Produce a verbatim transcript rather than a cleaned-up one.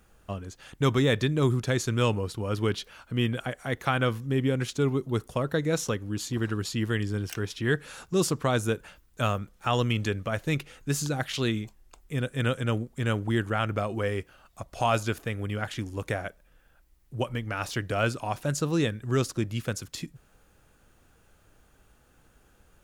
on is. No, but yeah, didn't know who Tyson Millimos was, which, I mean, I, I kind of maybe understood with, with Clark, I guess, like receiver to receiver, and he's in his first year. A little surprised that um, Alameen didn't, but I think this is actually in a, in a, in a, in a weird roundabout way, a positive thing when you actually look at what McMaster does offensively and realistically defensive too.